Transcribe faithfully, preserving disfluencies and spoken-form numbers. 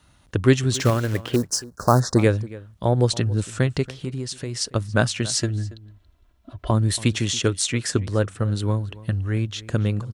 The bridge was drawn and the gates clashed together, almost into the frantic, hideous face of Master Simon, upon whose features showed streaks of blood from his wound and rage commingled.